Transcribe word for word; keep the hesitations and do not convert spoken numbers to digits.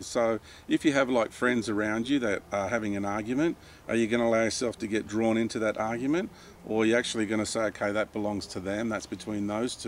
So if you have like friends around you that are having an argument, are you going to allow yourself to get drawn into that argument, or are you actually going to say, okay, that belongs to them, that's between those two?